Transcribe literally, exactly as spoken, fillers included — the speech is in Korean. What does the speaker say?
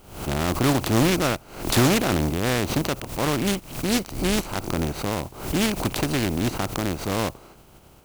어, 그리고 정의가, 정의라는 게 진짜 똑바로 이, 이, 이 사건에서, 이 구체적인 이 사건에서